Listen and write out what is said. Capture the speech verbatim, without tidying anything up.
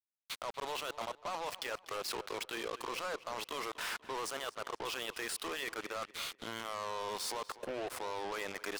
продолжать там от Павловки, от всего того, что ее окружает. Там же тоже было занятное продолжение этой истории, когда э, Сладков, военный корреспондент,